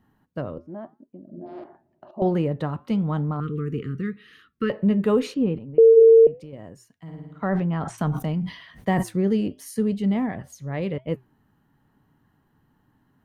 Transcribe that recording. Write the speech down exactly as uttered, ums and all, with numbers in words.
So it's not, you know, not wholly adopting one model or the other, but negotiating the ideas and carving out something that's really sui generis, right? It,